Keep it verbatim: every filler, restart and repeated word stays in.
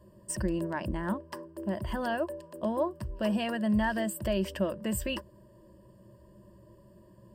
screen right now. But hello, all. We're here with another Stage Talk this week.